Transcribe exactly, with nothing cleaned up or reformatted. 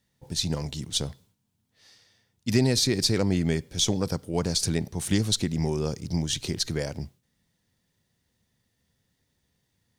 med sine omgivelser. I den her serie taler vi med personer, der bruger deres talent på flere forskellige måder i den musikalske verden.